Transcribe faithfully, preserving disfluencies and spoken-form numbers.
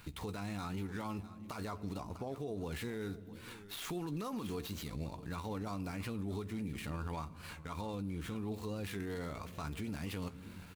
脱单呀，又让大家鼓捣，包括我是说了那么多期节目，然后让男生如何追女生是吧？然后女生如何是反追男生。